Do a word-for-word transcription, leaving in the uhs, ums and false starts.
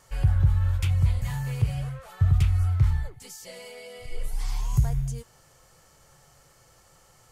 Dishes. But do